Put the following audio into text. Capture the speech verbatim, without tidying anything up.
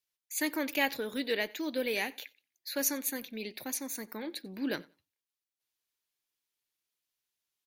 cinquante-quatre rue de la Tour d'Oléac, soixante-cinq mille trois cent cinquante Boulins